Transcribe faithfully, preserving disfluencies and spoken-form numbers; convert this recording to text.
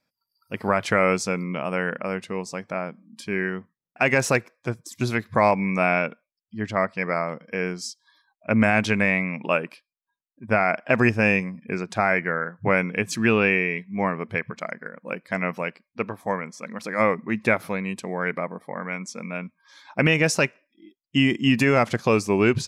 like retros and other other tools like that too. I guess like the specific problem that you're talking about is imagining like that everything is a tiger when it's really more of a paper tiger, like kind of like the performance thing where it's like, oh, we definitely need to worry about performance. And then, I mean, I guess like you, you do have to close the loops.